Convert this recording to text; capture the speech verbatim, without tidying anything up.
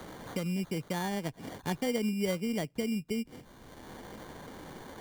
comme nécessaire afin d'améliorer la qualité